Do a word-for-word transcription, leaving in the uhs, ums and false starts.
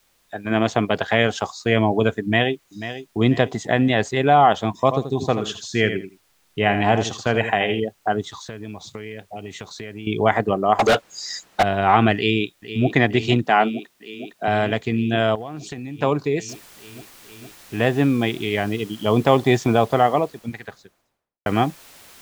ان انا مثلا بتخيل شخصيه موجوده في دماغي، وانت بتسالني اسئله عشان خاطر توصل للشخصيه دي. يعني هل الشخصيه دي حقيقيه، هل الشخصيه دي مصريه، هل الشخصيه دي واحد ولا واحده، آه عمل ايه، ممكن اديك انت عنه. آه لكن وانس ان انت قلت اسم، لازم يعني لو انت قلت اسم ده وطلع غلط يبقى انت كده خسرت. تمام.